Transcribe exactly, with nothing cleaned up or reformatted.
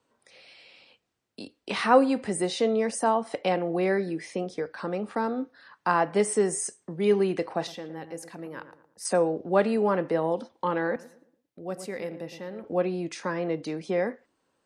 how you position yourself and where you think you're coming from, uh, this is really the question that is coming up. So what do you want to build on Earth? What's your ambition? What are you trying to do here?